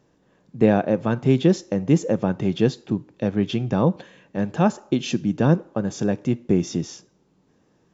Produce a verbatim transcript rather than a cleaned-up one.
There are advantages and disadvantages to averaging down, and thus it should be done on a selective basis.